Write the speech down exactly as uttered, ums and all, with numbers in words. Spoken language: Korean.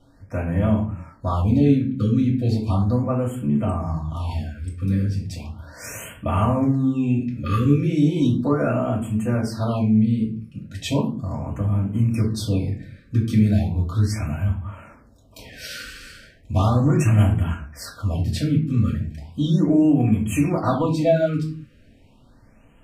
일단은요, 마음이 너무 이뻐서 감동받았습니다. 아, 이쁘네요, 진짜. 마음이, 마음이 이뻐야 진짜 사람이, 그쵸? 어, 어떠한 인격체의 느낌이 나고 그렇잖아요. 마음을 전한다. 그 말도 참 이쁜 말입니다. 이오오공님, 지금 아버지랑